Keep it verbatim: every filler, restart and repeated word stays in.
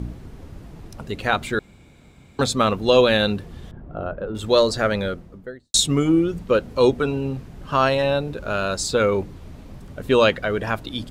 They capture an enormous amount of low end, uh, as well as having a, a very smooth but open high end. Uh, so I feel like I would have to E